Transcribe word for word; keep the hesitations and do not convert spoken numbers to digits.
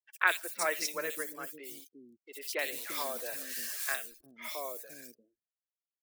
advertising, whatever it might be, it is getting harder and harder.